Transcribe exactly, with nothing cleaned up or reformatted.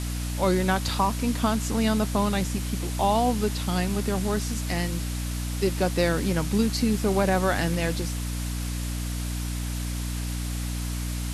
or you're not talking constantly on the phone. I see people all the time with their horses, and they've got their, you know, Bluetooth or whatever, and they're just